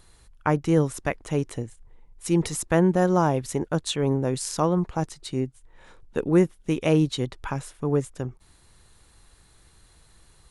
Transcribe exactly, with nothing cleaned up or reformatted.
Ideal spectators seem to spend their lives in uttering those solemn platitudes that with the aged pass for wisdom.